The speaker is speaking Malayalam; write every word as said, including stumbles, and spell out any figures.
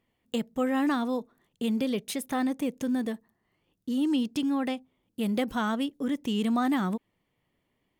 എപ്പോഴാണാവോ എന്റെ ലക്ഷ്യസ്ഥാനത്ത് എത്തുന്നത്? ഈ മീറ്റിങ്ങോടെ എന്റെ ഭാവി ഒരു തീരുമാനാവും.